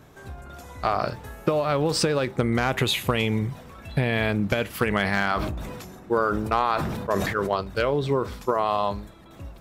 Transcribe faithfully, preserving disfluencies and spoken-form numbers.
Uh, though I will say, like, the mattress frame and bed frame I have were not from Pier one. Those were from